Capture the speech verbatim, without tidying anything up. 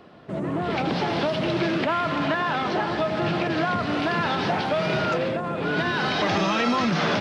Hi, Mum.